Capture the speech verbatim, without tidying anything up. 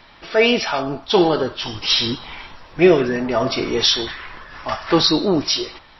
非常重要的主题，没有人了解耶稣啊，都是误解。